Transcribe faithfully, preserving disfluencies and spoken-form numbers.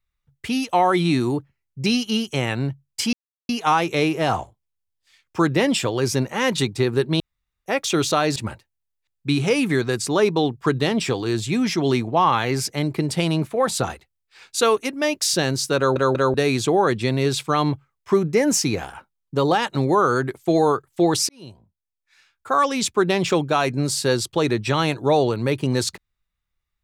P R U D E N T I A L. Prudential is an adjective that means exercisement. Behavior that's labeled prudential is usually wise and containing foresight, so it makes sense that our today's origin is from prudentia, the Latin word for foreseeing. Carly's prudential guidance has played a giant role in making this